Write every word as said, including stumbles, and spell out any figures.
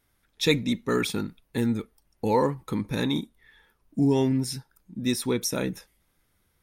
check the person and or company who owns this website.